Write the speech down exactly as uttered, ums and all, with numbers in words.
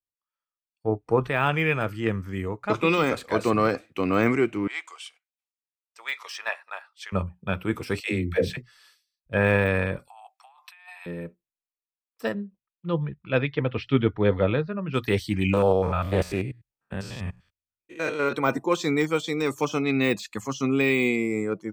Οπότε αν είναι να βγει εμ δύο, κάπου το, Νοέ, θα το, Νοέ, το Νοέμβριο του είκοσι. Του είκοσι, ναι, ναι, συγγνώμη. Ναι, του είκοσι, έχει πέσει. Ε, οπότε δεν νομι... δηλαδή και με το στούντιο που έβγαλε δεν νομίζω ότι έχει λιλό να βγει. Ερωτηματικό συνήθως είναι εφόσον είναι έτσι και εφόσον λέει ότι